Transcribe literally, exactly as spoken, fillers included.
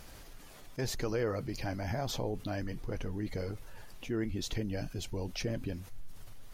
Escalera became a household name in Puerto Rico during his tenure as world champion.